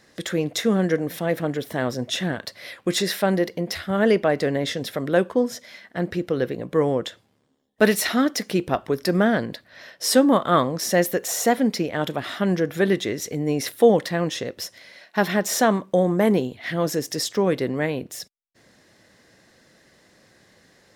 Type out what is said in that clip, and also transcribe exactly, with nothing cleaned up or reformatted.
between two hundred and five hundred thousand Kyat, which is funded entirely by donations from locals and people living abroad. But it's hard to keep up with demand. Somo Ang says that seventy out of one hundred villages in these four townships have had some or many houses destroyed in raids.